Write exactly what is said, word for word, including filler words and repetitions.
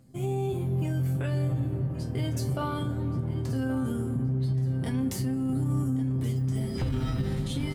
It's fun to lose and to